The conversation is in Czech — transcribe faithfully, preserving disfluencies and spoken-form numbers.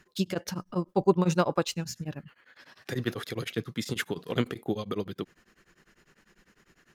tíkat pokud možno opačným směrem. Teď by to chtělo ještě tu písničku od Olympiku a bylo by to